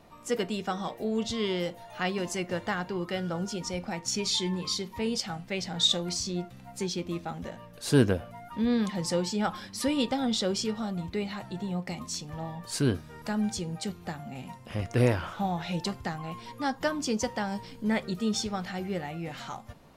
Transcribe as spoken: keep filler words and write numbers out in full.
这个地方哈，乌日还有这个大肚跟龙井这一块，其实你是非常非常熟悉这些地方的。是的，嗯，很熟悉哈。所以当然熟悉的话，你对他一定有感情咯。是，感情就重哎。哎，对啊。哦，嘿就重哎。那感情就重，那一定希望他越来越好。